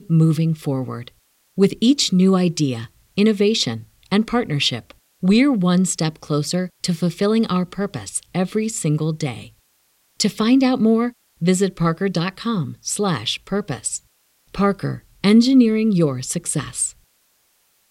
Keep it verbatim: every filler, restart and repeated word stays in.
moving forward. With each new idea, innovation, and partnership, we're one step closer to fulfilling our purpose every single day. To find out more, visit parker.com slash purpose. Parker, engineering your success.